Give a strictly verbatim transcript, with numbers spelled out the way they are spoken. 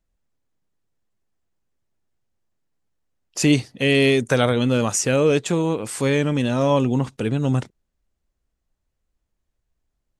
Sí, eh, te la recomiendo demasiado. De hecho, fue nominado a algunos premios, no me